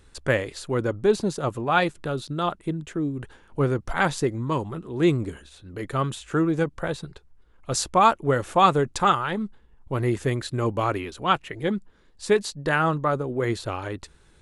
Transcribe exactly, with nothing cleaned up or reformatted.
space where the business of life does not intrude, where the passing moment lingers and becomes truly the present, a spot where Father Time, when he thinks nobody is watching him, sits down by the wayside